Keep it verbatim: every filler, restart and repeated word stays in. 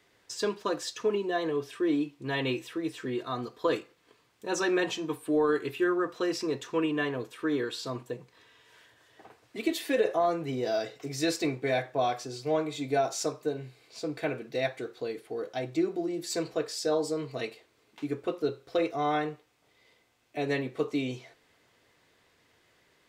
Simplex twenty-nine oh three nine eight three three on the plate. As I mentioned before, if you're replacing a twenty-nine oh three or something, you could fit it on the uh, existing back box as long as you got something, some kind of adapter plate for it. I do believe Simplex sells them. Like, you could put the plate on, and then you put the